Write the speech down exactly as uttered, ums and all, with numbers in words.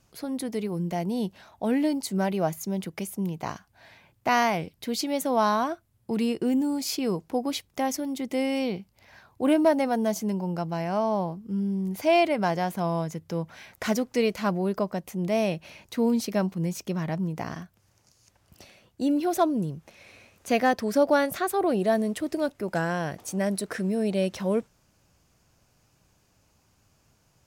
손주들이 온다니 얼른 주말이 왔으면 좋겠습니다. 딸, 조심해서 와. 우리 은우, 시우, 보고 싶다 손주들. 오랜만에 만나시는 건가 봐요. 음, 새해를 맞아서 이제 또 가족들이 다 모일 것 같은데 좋은 시간 보내시기 바랍니다. 임효섭님, 제가 도서관 사서로 일하는 초등학교가 지난주 금요일에 겨울